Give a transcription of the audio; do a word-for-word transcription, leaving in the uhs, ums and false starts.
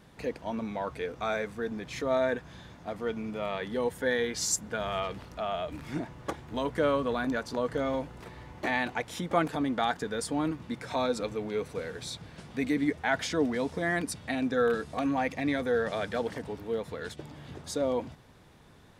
kick on the market. I've ridden the Trud, I've ridden the Yo-Face, the um, Loco, the Landyachtz Loco, and I keep on coming back to this one because of the wheel flares. They give you extra wheel clearance, and they're unlike any other uh, double kick with wheel flares. So